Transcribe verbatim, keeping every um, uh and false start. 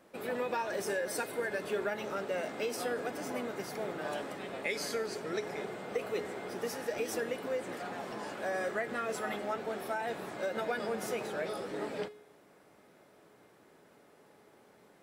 Victory Mobile is a software that you're running on the Acer. What is the name of this phone? Uh, Acer's Liquid. Liquid. So this is the Acer Liquid. Uh, right now it's running one point five, uh, no one point six, right?